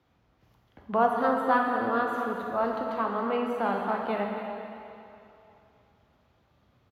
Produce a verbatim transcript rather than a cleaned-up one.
باز هم سهم ما از فوتبال تو تمام این سالها گرفت.